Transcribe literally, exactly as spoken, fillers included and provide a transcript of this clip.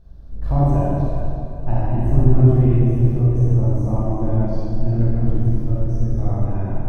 concept. Uh, in some countries, the focus is on songs, and in other countries, the focus is on uh,